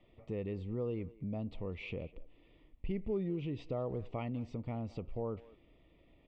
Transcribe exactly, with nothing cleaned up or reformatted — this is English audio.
is really mentorship. People usually start with finding some kind of support.